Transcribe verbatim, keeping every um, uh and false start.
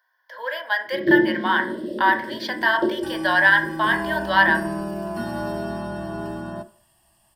धोरे मंदिर का निर्माण आठवीं शताब्दी के दौरान पांड्यों द्वारा